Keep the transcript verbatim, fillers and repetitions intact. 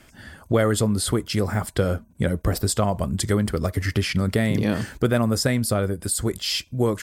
Whereas on the Switch, you'll have to, you know, press the start button to go into it like a traditional game. Yeah. But then on the same side of it, the Switch works